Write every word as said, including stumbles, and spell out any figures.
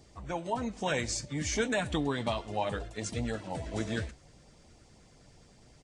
The one place you shouldn't have to worry about water is in your home with your